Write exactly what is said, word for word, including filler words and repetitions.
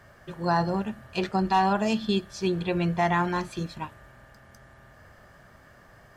El jugador, el contador de hits se incrementará una cifra.